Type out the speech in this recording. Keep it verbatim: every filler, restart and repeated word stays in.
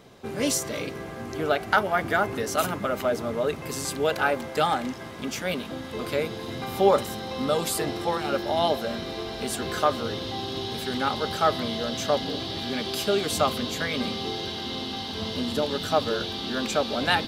Race day, you're like, oh, I got this. I don't have butterflies in my belly because this is what I've done in training, okay? Fourth, most important out of all of them is recovery. If you're not recovering, you're in trouble. If you're going to kill yourself in training and you don't recover, you're in trouble. And that